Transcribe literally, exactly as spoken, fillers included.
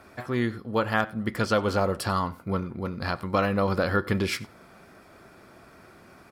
exactly what happened because I was out of town when, when it happened, but I know that her condition